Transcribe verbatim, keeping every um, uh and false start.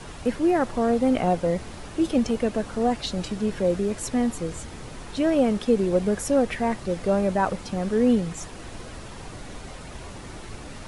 If we are poorer than ever, we can take up a collection to defray the expenses. Julia and Kitty would look so attractive going about with tambourines.